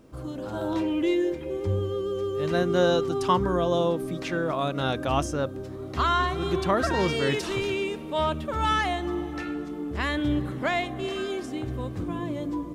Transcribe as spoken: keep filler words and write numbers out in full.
And then the, the Tom Morello feature on uh, Gossip, the guitar solo is very tough. For trying and crazy for crying.